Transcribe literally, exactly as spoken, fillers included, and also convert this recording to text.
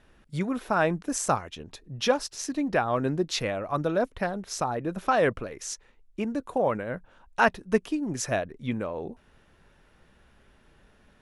You will find the sergeant just sitting down in the chair on the left-hand side of the fireplace, in the corner, at the King's Head, you know."